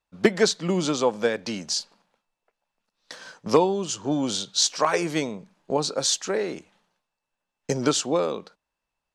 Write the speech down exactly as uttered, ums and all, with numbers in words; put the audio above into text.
biggest losers of their deeds. Those whose striving was astray in this world.